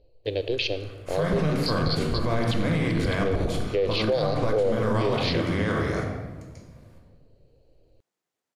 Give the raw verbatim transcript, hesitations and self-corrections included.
In addition, Franklin Firth provides many examples of the complex mineralogy of the area.